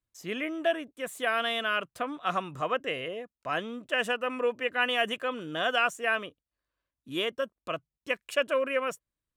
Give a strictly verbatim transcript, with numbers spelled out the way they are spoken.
Cylinder इत्यस्य आनयनार्थम् अहं भवते पञ्चशतं रूप्यकाणि अधिकं न दास्यामि। एतत् प्रत्यक्षचौर्यमस्ति।